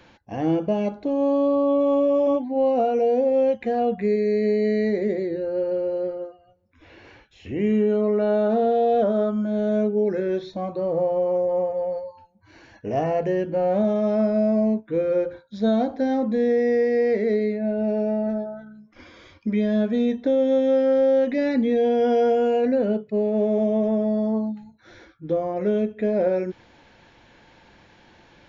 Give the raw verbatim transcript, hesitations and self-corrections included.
Un bateau voile cargué sur la mer où le s'endort, la débarque attardée, bien vite gagne le port dans le calme.